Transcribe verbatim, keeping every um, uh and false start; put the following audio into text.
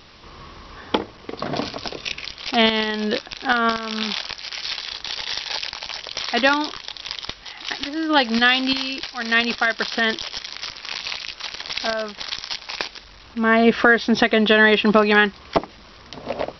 And um, I don't, this is like ninety or ninety-five percent of my first and second generation Pokemon.